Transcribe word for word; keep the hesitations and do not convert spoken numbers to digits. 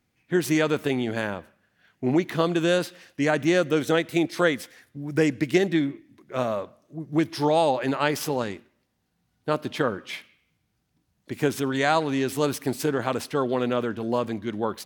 Here's the other thing you have. When we come to this, the idea of those nineteen traits, they begin to uh, withdraw and isolate, not the church. Because the reality is, let us consider how to stir one another to love and good works.